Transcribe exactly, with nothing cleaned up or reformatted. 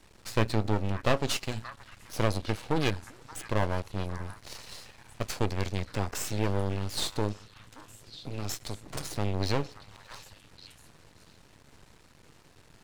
Кстати, удобные тапочки. Сразу при входе, справа от левого. От входа, вернее. Так, слева у нас что? У нас тут санузел.